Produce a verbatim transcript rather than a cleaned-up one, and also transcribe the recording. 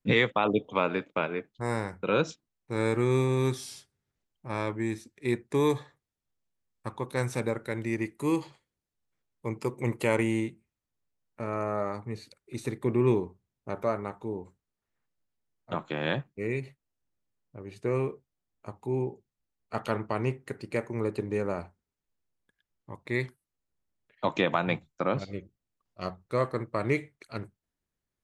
Iya, valid, valid, valid. Nah, Terus, terus habis itu aku akan sadarkan diriku untuk mencari eh, mis- istriku dulu atau anakku. oke. Oke, habis itu aku akan panik ketika aku ngeliat jendela. Oke, Oke, panik. Terus, panik. Aku akan panik an-